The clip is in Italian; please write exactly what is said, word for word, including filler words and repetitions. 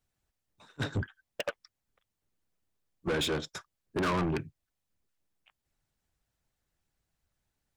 Beh, certo. No,